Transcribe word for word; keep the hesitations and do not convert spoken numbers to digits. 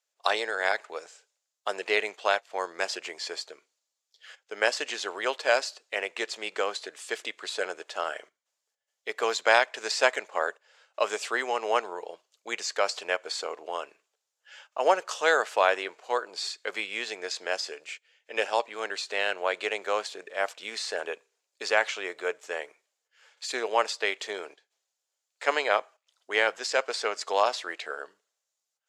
I interact with on the dating platform messaging system. The message is a real test, and it gets me ghosted fifty percent of the time. It goes back to the second part of the three one one rule we discussed in episode one. I want to clarify the importance of you using this message and to help you understand why getting ghosted after you send it is actually a good thing. So you'll want to stay tuned. Coming up, we have this episode's glossary term,